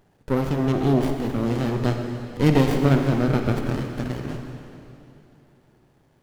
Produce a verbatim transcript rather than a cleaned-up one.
Voisimme inspiroida häntä edes vanhana rakastamattarena.